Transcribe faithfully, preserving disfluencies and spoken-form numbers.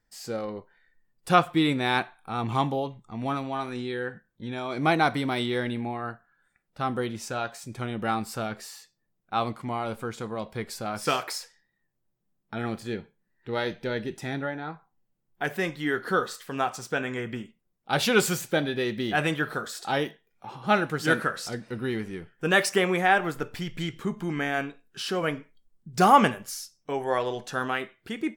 So tough beating that. I'm humbled. I'm one and one on the year. You know, it might not be my year anymore. Tom Brady sucks. Antonio Brown sucks. Alvin Kamara, the first overall pick, sucks. Sucks. I don't know what to do. Do I do I get tanned right now? I think you're cursed from not suspending A B. I should have suspended A B. I think you're cursed. I one hundred percent you're cursed. I agree with you. The next game we had was the P P Poo Poo Man showing dominance over our little termite. P P